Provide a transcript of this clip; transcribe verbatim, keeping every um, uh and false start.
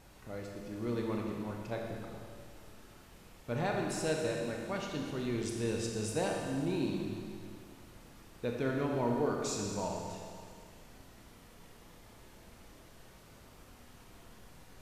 Christ, if you really want to get more technical. But having said that, my question for you is this: does that mean that there are no more works involved?